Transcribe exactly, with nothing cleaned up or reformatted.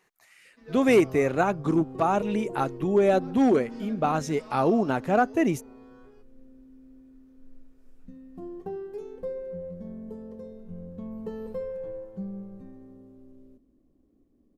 Dovete raggrupparli a due a due in base a una caratteristica.